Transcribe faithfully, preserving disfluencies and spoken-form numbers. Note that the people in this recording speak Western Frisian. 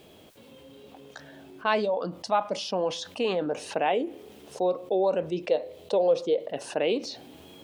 Ha jo in twapersoans keamer frij foar oare wike tongersdei en freed?